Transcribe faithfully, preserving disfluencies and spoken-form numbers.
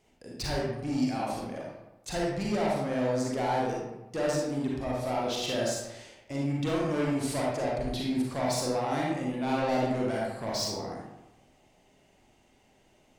type B alpha male. Type B alpha male is a guy that doesn't need to puff out his chest, and you don't know you fucked up until you've crossed the line, and you're not allowed to go back across the line.